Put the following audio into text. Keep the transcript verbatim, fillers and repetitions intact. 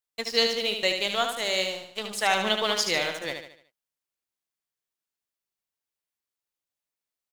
en su vecinita y quien lo hace es, o sea, es una conocida, no se ve.